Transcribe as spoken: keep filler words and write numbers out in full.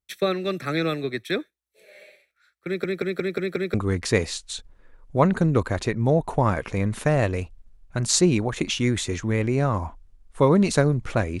싶어하는 건 당연한 거겠죠? 그러니까 그러니까 그러니까 그러니까 그러니까 exists, one can look at it more quietly and fairly, and see what its uses really are. For in its own place